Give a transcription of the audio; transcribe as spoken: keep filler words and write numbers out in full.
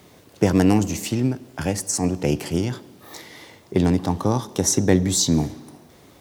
permanence du film reste sans doute à écrire, et il n'en est encore qu'à ses balbutiements.